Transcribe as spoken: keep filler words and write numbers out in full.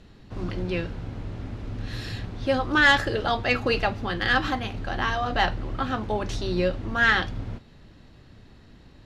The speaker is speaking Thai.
มันเยอะเยอะมากคือเราไปคุยกับหัวหน้าแผนกก็ได้ว่าแบบหนูต้องทำโอทีเยอะมาก